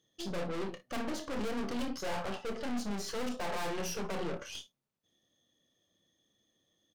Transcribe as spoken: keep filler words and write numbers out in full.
de buit també es podien utilitzar per fer transmissors de ràdio superiors.